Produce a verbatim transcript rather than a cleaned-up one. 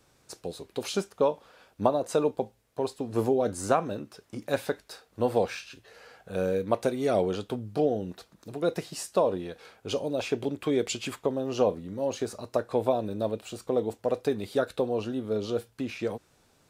sposób. To wszystko ma na celu po prostu wywołać zamęt i efekt nowości. Materiały, że tu bunt, w ogóle te historie, że ona się buntuje przeciwko mężowi, mąż jest atakowany nawet przez kolegów partyjnych, jak to możliwe, że w PiSie